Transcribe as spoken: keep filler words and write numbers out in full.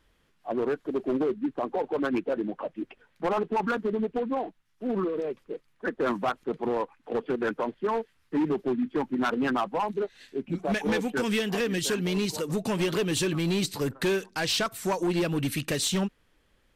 Alors est-ce que le Congo existe encore comme un État démocratique? Voilà le problème que nous nous posons. Pour le reste, c'est un vaste pro procès d'intention. C'est une opposition qui n'a rien à vendre. Et qui mais, mais vous conviendrez, monsieur le ministre, vous conviendrez, monsieur le ministre, que à chaque fois où il y a modification,